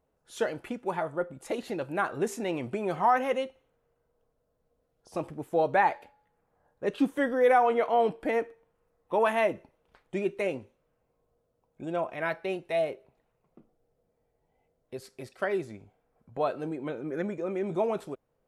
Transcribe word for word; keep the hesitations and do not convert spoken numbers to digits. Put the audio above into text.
certain people have a reputation of not listening and being hard-headed, some people fall back. Let you figure it out on your own, pimp. Go ahead. Do your thing. You know, and I think that it's it's crazy. But let me let me let me let me go into it.